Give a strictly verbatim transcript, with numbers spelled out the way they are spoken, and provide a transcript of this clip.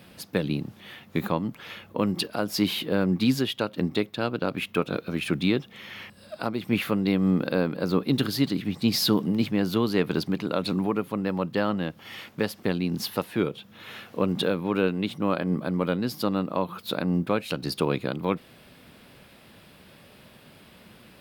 Berlin gekommen. Und als ich ähm, diese Stadt entdeckt habe, da habe ich dort habe ich studiert, habe ich mich von dem, äh, also interessierte ich mich nicht so, nicht mehr so sehr für das Mittelalter und wurde von der Moderne Westberlins verführt und äh, wurde nicht nur ein, ein Modernist, sondern auch zu einem Deutschlandhistoriker und wollte